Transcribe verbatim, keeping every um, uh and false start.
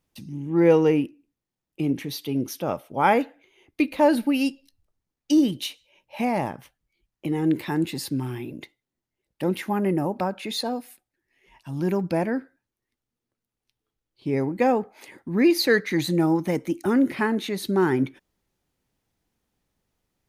It's really interesting stuff. Why? Because we each have an unconscious mind. Don't you want to know about yourself a little better? Here we go. Researchers know that the unconscious mind